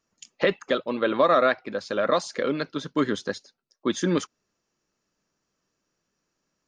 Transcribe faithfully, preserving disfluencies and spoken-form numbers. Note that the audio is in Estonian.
Hetkel on veel vara rääkida selle raske õnnetuse põhjustest, kuid sündmus